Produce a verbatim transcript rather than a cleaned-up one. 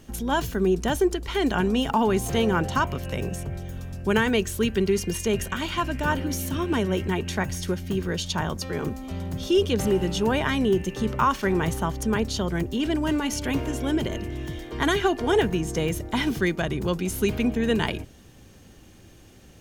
Its love for me doesn't depend on me always staying on top of things. When I make sleep-induced mistakes, I have a God who saw my late-night treks to a feverish child's room. He gives me the joy I need to keep offering myself to my children even when my strength is limited. And I hope one of these days, everybody will be sleeping through the night.